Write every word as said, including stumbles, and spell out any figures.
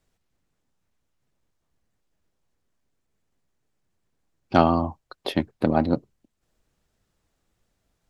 아, 그치. 그때 많이,